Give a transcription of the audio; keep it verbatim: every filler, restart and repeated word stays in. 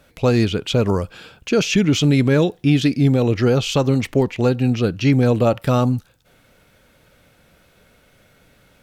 plays, et cetera. Just shoot us an email, easy email address, southern sports legends at gmail dot com.